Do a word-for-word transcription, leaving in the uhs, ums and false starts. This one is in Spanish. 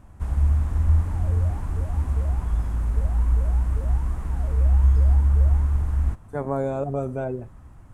Se apagó la pantalla.